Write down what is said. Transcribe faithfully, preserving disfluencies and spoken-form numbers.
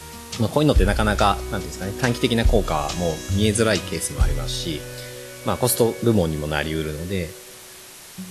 まあ、こういうのってなかなか、なんですかね、短期的な効果はもう見えづらいケースもありますし、まあコスト部門にもなり得るので、